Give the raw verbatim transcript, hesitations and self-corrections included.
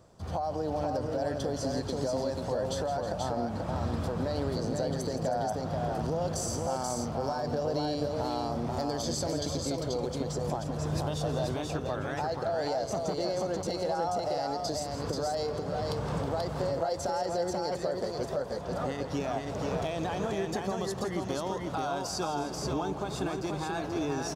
Probably one of the better choices you could go with for a truck, um, um, for many reasons. I just think, uh, I just think uh, looks, um, reliability, um, and there's just so much you can do to it, which makes it fun. Especially the adventure part, right? I, oh yes, to being able to take it out and it's just the right, right fit, right size, everything. It's perfect. It's perfect. Heck yeah. And I know your Tacoma's pretty built. Uh, so one question I did have is.